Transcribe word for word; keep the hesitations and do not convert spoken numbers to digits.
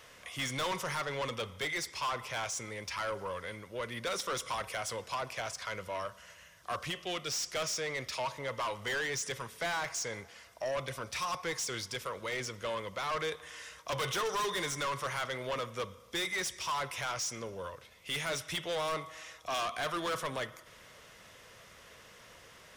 He's known for having one of the biggest podcasts in the entire world. And what he does for his podcast, and what podcasts kind of are, are people discussing and talking about various different facts and all different topics. There's different ways of going about it. Uh, but Joe Rogan is known for having one of the biggest podcasts in the world. He has people on uh, everywhere from like